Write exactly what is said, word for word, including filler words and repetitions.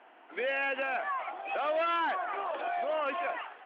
Ведя, давай! Ну, еще!